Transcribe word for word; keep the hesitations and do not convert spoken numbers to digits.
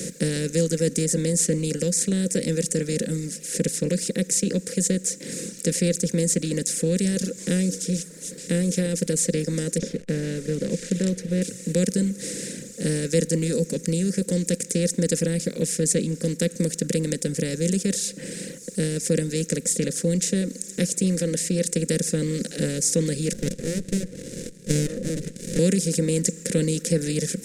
uh, wilden we deze mensen niet loslaten en werd er weer een vervolgactie opgezet. De veertig mensen die in het voorjaar aange- aangaven dat ze regelmatig uh, wilden opgebeld wer- worden, uh, werden nu ook opnieuw gecontacteerd met de vraag of we ze in contact mochten brengen met een vrijwilliger uh, voor een wekelijks telefoontje. achttien van de veertig daarvan uh, stonden hier open. Uh, vorige gemeentekroniek hebben we hier